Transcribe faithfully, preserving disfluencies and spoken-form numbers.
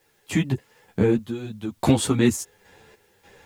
euh, de, de consommer